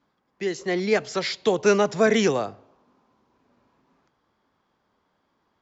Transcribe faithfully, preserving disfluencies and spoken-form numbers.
Песня Лепса, что ты натворила?